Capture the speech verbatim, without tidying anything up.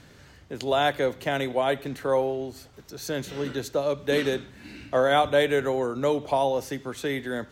It's lack of county-wide controls. It's essentially just updated or outdated or no policy procedure in